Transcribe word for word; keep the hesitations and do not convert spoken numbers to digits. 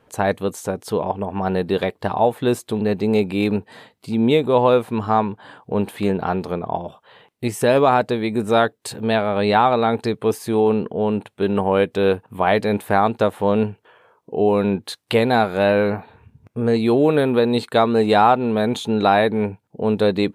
Zeit wird es dazu auch nochmal eine direkte Auflistung der Dinge geben, die mir geholfen haben und vielen anderen auch. Ich selber hatte, wie gesagt, mehrere Jahre lang Depressionen und bin heute weit entfernt davon. Und generell Millionen, wenn nicht gar Milliarden Menschen leiden unter Depressionen.